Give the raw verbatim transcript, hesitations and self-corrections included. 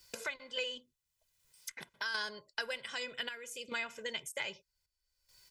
friendly. Um, I went home and I received my offer the next day.